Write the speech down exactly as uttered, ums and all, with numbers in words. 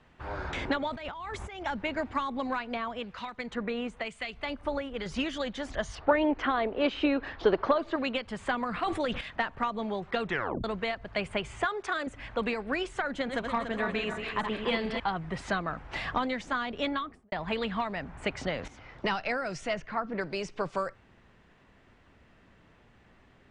Now, while they are seeing a bigger problem right now in Carpenter Bees, they say thankfully it is usually just a springtime issue. So the closer we get to summer, hopefully that problem will go down a little bit. But they say sometimes there'll be a resurgence of Carpenter Bees at the end of the summer. On your side in Knoxville, Haley Harmon, six News. Now, Arrow says Carpenter Bees prefer